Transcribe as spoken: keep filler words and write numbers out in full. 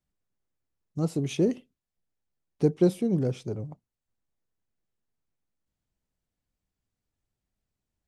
Nasıl bir şey? Depresyon ilaçları mı?